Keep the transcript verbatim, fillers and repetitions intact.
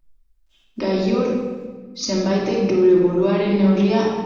Gailur zenbaitek geure buruaren neurria